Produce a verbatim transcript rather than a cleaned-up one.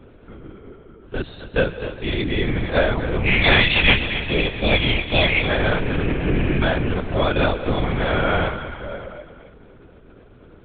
فاستفتهم أهم أشد من خلقنا